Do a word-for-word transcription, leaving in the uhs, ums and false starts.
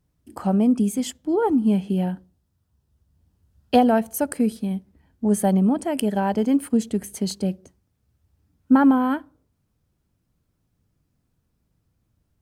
Wie kommen diese Spuren hierher? Er läuft zur Küche, wo seine Mutter gerade den Frühstückstisch deckt. Mama?